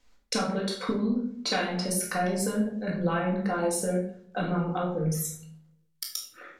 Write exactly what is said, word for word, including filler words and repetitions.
Doublet Pool, Giantess Geyser, and Lion Geyser, among others.